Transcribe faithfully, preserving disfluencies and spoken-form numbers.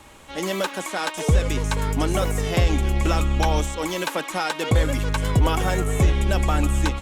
And you make a start to sebi. My nuts hang, black balls, on you if I tie the berry. My hands sit, na bansi.